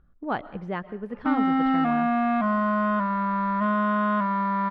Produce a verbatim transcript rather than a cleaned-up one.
What exactly was the cause of the turmoil?